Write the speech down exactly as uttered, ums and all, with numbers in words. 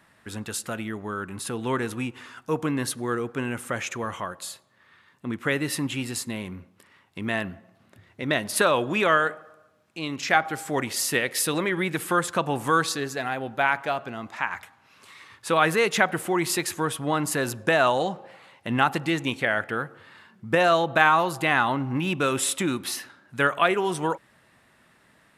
and to study your word. And so, Lord, as we open this word, open it afresh to our hearts. And we pray this in Jesus' name. Amen. Amen. So we are in chapter forty-six. So let me read the first couple verses and I will back up and unpack. So Isaiah chapter forty-six verse one says, Bel, and not the Disney character, Bel bows down, Nebo stoops. Their idols were